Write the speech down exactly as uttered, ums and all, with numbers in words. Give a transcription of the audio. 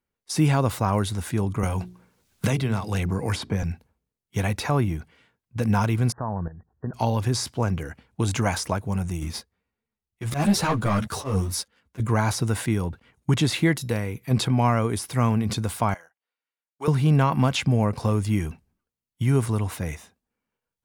See how the flowers of the field grow. They do not labor or spin. Yet I tell you that not even Solomon, in all of his splendor, was dressed like one of these. If that is how God clothes the grass of the field, which is here today and tomorrow is thrown into the fire, will he not much more clothe you, you of little faith?